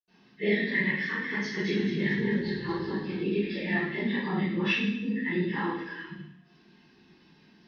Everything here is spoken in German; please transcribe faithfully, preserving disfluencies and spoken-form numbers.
Während einer Krankheitsbedingt in der Früh zu Hause erledigte er am Pentagon in Washington einige Aufgaben.